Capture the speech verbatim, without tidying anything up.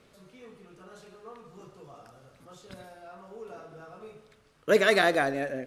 כאילו, כאילו, טענה שגם לא מגבוהות תורה, מה שאמרו לה בארמית. רגע, רגע, רגע,